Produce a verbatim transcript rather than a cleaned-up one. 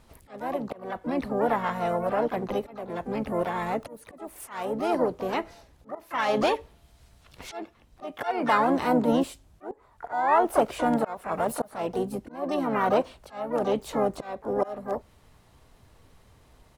अगर डेवलपमेंट हो रहा है, ओवरऑल कंट्री का डेवलपमेंट हो रहा है, तो उसके जो फायदे होते हैं वो फायदे should trickle down and reach to all sections of our society. जितने भी हमारे, चाहे वो रिच हो चाहे पुअर हो,